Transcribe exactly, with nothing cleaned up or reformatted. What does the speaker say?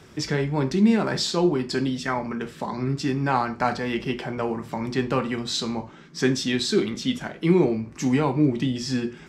It's kind of fun。今天要来稍微整理一下我们的房间，那大家也可以看到我的房间到底有什么神奇的摄影器材。因为我们主要目的是